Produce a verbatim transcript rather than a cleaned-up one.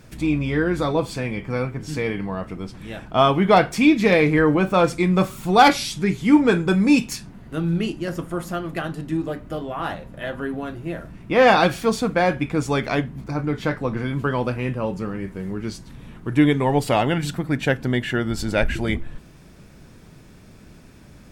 fifteen years. I love saying it because I don't get to say it anymore after this. Yeah. Uh, we've got T J here with us in the flesh, the human, the meat. The meat. Yeah, it's the first time I've gotten to do, like, the live. Everyone here. Yeah, I feel so bad because, like, I have no check luggage. I didn't bring all the handhelds or anything. We're just, we're doing it normal style. I'm going to just quickly check to make sure this is actually...